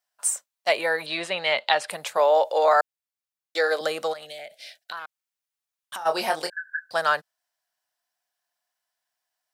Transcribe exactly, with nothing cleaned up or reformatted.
that you're using it as control or you're labeling it. Um, uh, we had Lee on